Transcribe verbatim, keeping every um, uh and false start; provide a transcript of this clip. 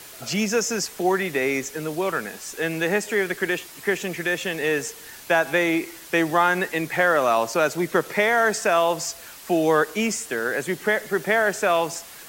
Jesus' forty days in the wilderness. And the history of the Christian tradition is that they, they run in parallel. So as we prepare ourselves for Easter, as we pre- prepare ourselves